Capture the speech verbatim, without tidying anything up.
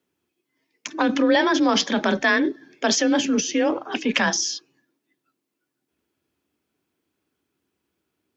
El problema es mostra, per tant, per ser una solució eficaç.